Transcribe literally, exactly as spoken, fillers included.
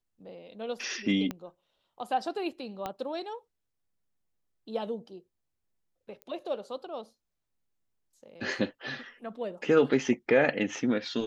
Me, no los sí. distingo. O sea, yo te distingo a Trueno y a Duki. Después todos los otros, se... no puedo. ¿Qué hago P S K? Encima es un